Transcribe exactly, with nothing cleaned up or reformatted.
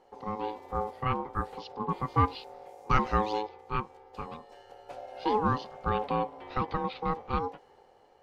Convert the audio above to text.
Bobby, our friend of the Spirit of Fish, and Josie, and Kevin. He was Brenda, Heiko Schmidt, and